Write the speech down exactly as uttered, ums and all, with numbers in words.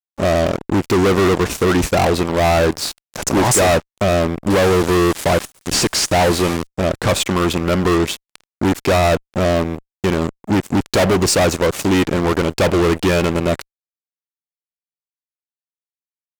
Uh, we've delivered over thirty thousand rides. That's we've awesome. got um, well over five, six thousand uh, customers and members. We've got, um, you know, we've we've doubled the size of our fleet, and we're going to double it again in the next